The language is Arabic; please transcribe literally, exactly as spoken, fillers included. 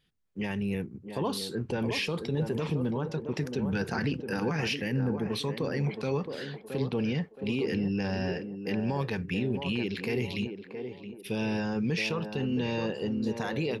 يعني خلاص انت مش شرط ان انت تاخد من وقتك وتكتب تعليق آه، وحش، لان ببساطة اي محتوى في الدنيا ليه ال- المعجب بيه وليه الكاره ليه. فمش شرط ان ان تعليقك